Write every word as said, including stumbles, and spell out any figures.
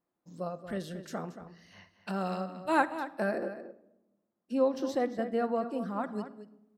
uh, President Trump. Uh, but uh, he also said that they are working hard with